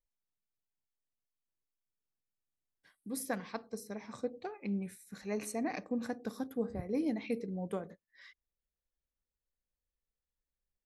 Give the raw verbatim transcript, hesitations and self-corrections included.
بص انا حاطه الصراحه خطه اني في خلال سنه اكون خدت خطوه فعليه ناحيه الموضوع ده.